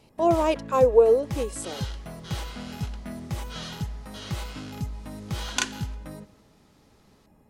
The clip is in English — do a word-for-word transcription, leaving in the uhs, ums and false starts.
"All right, I will," he said.